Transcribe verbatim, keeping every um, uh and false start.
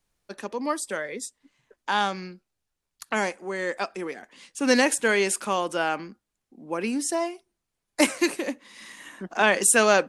a couple more stories. Um, all right, we're oh here we are. So the next story is called um, "What Do You Say?" All right, so uh,